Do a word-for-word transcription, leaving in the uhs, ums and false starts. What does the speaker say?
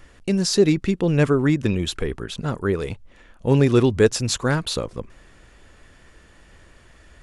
In the city, people never read the newspapers, not really. Only little bits and scraps of them.